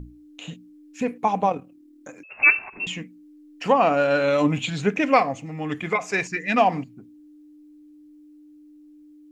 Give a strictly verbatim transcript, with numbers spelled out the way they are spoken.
Qui c'est par balle. Heu, tu tu vois, heu, on utilise le Kevlar en ce moment. Le Kevlar, c'est c'est énorme.